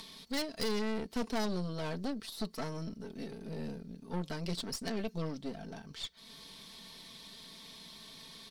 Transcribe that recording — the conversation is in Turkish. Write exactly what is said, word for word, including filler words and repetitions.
Ve e, Tatavlalılar da sultanın e, e, oradan geçmesine öyle gurur duyarlarmış.